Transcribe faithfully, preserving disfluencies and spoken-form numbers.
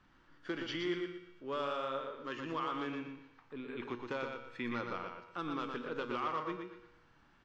فرجيل ومجموعة من الكتاب فيما بعد. أما في الأدب العربي